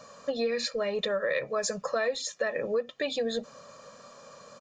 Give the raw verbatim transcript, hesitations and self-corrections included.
Years later it was enclosed that it would be usable.